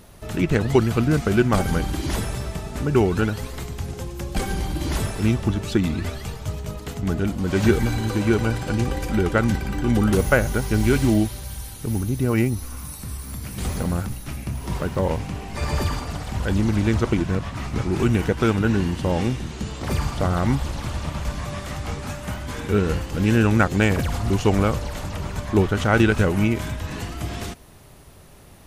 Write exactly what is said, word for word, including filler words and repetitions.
นี่แถวข้างบนนี่เขาเลื่อนไปเลื่อนมาทำไมไม่โดนด้วยนะอันนี้คูณสิบสี่เหมือนจะเหมือนจะเยอะไหมจะเยอะไหมอันนี้เหลือกันหมุนเหลือแปดนะยังเยอะอยู่แล้วหมุนนิดเดียวเองเอามาไปต่ออันนี้ไม่มีเร่งสปีดนะครับอยากรู้เอ้ยเนี่ยแกตเตอร์มันได้หนึ่งสองสามเอออันนี้ในน้องหนักแน่ดูทรงแล้วโหลดช้าๆดีแล้วแถวนี้